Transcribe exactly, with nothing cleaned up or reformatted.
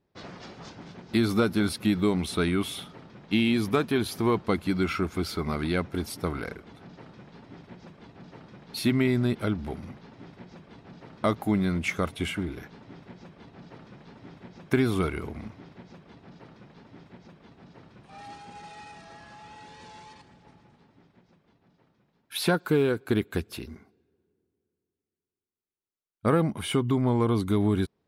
Издательский дом «Союз» и издательство «Покидышев и сыновья» представляют. Семейный альбом. Акунин Чхартишвили. Трезориум. Всякая крекотень. Рэм все думал о разговоре